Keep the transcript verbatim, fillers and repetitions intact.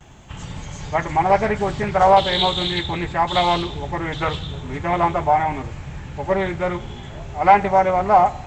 but మన దగ్గరికి వచ్చిన తర్వాత ఏమవుతుంది, కొన్ని షాపుల వాళ్ళు ఒకరు ఇద్దరు, మిగతా వాళ్ళంతా బాగానే ఉన్నారు, ఒకరు ఇద్దరు అలాంటి వారి వల్ల